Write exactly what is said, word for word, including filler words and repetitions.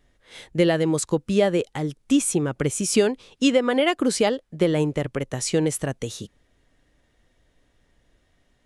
de la demoscopía de altísima precisión y, de manera crucial, de la interpretación estratégica.